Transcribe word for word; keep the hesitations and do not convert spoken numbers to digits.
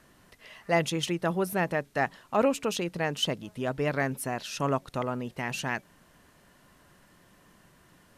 Lencsés Rita hozzátette, a rostos étrend segíti a bélrendszer salaktalanítását.